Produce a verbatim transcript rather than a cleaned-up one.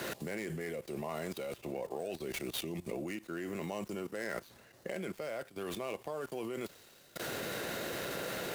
Many had made up their minds as to what roles they should assume a week or even a month in advance, and in fact, there was not a particle of innocence